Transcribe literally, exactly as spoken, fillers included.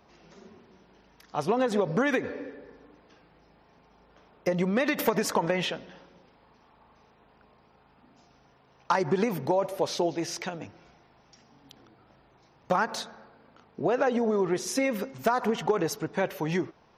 As long as you are breathing and you made it for this convention, I believe God foresaw this coming. But whether you will receive that which God has prepared for you